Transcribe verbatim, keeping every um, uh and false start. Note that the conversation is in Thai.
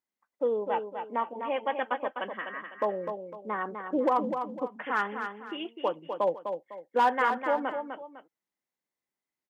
คือแบบนอกกรุงเทพก็จะประสบปัญหาตรงน้ำท่วมทุกครั้งที่ฝนตกแล้วน้ำท่วมแบบ